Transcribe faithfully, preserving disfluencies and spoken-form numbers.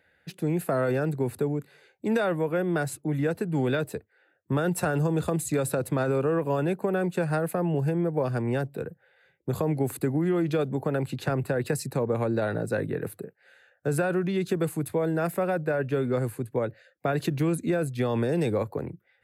تو این فرایند گفته بود این در واقع مسئولیت دولته. من تنها میخوام سیاستمدارا رو قانع کنم که حرفم مهمه، با اهمیت داره. میخوام گفتگویی رو ایجاد بکنم که کمتر کسی تا به حال در نظر گرفته. ضروریه که به فوتبال نه فقط در جایگاه فوتبال بلکه جزئی از جامعه نگاه کنیم.